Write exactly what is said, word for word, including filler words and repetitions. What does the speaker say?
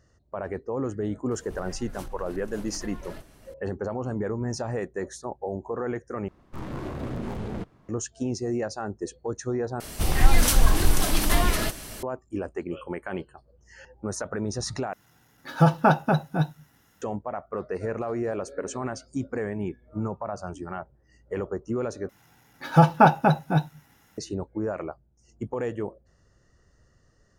para que todos los vehículos que transitan por las vías del distrito les empezamos a enviar un mensaje de texto o un correo electrónico los quince días antes, ocho días antes y la técnico-mecánica. Nuestra premisa es clara. Son para proteger la vida de las personas y prevenir, no para sancionar. El objetivo de la Secretaría es sino cuidarla. Y por ello